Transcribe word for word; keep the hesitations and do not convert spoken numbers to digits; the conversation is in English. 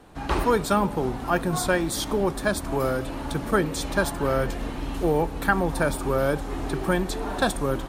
For example, I can say score test word to print test word, or camel test word to print test word.